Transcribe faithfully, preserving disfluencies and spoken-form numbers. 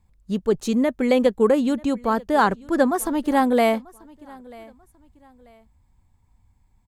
இப்போ சின்ன பிள்ளைங்க கூட யூடியூப் பார்த்து அற்புதமா சமைக்கறாங்களே.